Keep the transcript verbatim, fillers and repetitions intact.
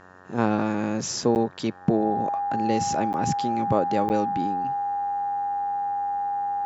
uh, so kepo unless I'm asking about their well-being.